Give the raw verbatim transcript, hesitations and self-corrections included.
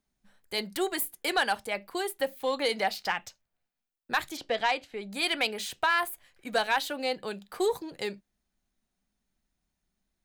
Denn du bist immer noch der coolste Vogel in der Stadt. Mach dich bereit für jede Menge Spaß, Überraschungen und Kuchen im